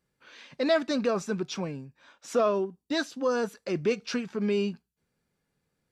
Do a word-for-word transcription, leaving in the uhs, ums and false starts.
and everything else in between. So this was a big treat for me.